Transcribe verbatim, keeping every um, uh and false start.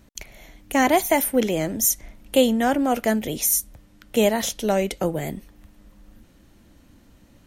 Gareth F Williams, Gaynor Morgan Rhys, Gerallt Lloyd Owen.